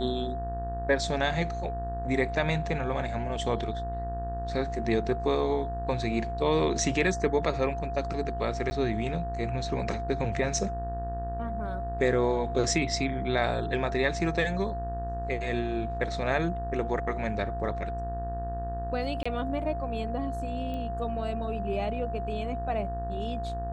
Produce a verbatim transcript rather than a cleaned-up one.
El personaje co- directamente no lo manejamos nosotros. Sabes que yo te puedo conseguir todo. Si quieres, te puedo pasar un contacto que te pueda hacer eso divino, que es nuestro contacto de confianza. Ajá. Pero pues sí, sí, la- el material sí lo tengo. El personal te lo puedo recomendar por aparte. Bueno, ¿y qué más me recomiendas así como de mobiliario que tienes para Stitch?